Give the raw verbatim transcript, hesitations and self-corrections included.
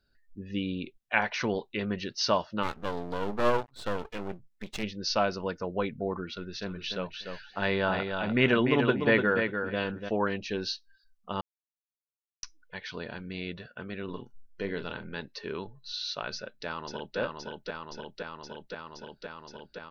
the actual image itself, not the logo. So it would be changing the size of like the white borders of this image. So, so I, uh, I, uh, I made it a little, bit, little bigger bit bigger than four inches. Um, actually, I made I made it a little bigger than I meant to. Size that down a little down, a little down, a little down, a little down, a little down, a little down, a little down.